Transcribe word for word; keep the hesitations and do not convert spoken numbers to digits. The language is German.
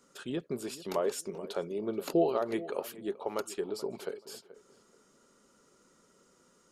konzentrierten sich die meisten Unternehmen vorrangig auf ihr kommerzielles Umfeld.